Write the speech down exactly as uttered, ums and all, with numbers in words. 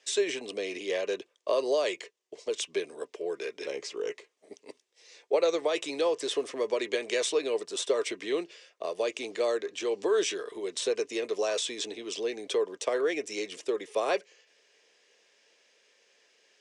Decisions made, he added, unlike what's been reported. Thanks, Rick. One other Viking note, this one from my buddy Ben Gessling over at the Star Tribune. Uh, Viking guard Joe Berger, who had said at the end of last season he was leaning toward retiring at the age of thirty-five,